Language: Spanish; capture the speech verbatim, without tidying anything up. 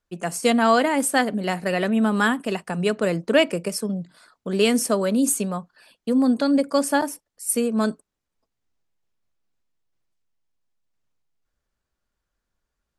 Habitación ahora, esas me las regaló mi mamá, que las cambió por el trueque, que es un, un lienzo buenísimo. Y un montón de cosas, sí, mon-